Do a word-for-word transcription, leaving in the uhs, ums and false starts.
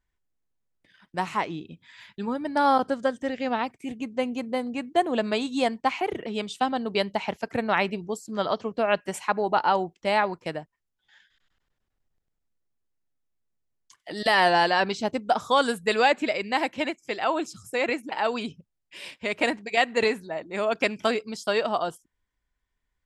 ده حقيقي. المهم انها تفضل ترغي معاه كتير جدا جدا جدا، ولما يجي ينتحر هي مش فاهمة انه بينتحر، فاكرة انه عادي بيبص من القطر وتقعد تسحبه بقى وبتاع وكده. لا لا لا، مش هتبدأ خالص دلوقتي، لأنها كانت في الأول شخصية رزلة قوي. هي كانت بجد رزلة، اللي هو كان طي... مش طايقها أصلا.